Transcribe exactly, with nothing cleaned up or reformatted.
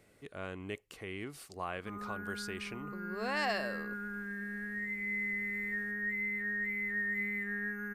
uh, Nick Cave live in conversation. Whoa.